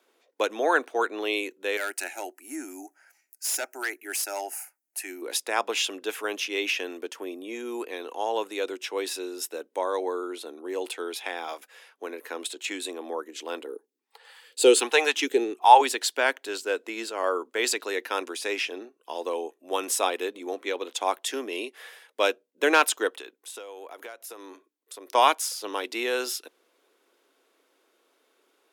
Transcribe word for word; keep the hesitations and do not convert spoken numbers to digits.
But more importantly, they are to help you separate yourself, to establish some differentiation between you and all of the other choices that borrowers and realtors have when it comes to choosing a mortgage lender. So something that you can always expect is that these are basically a conversation, although one-sided. You won't be able to talk to me, but they're not scripted. So I've got some, some thoughts, some ideas.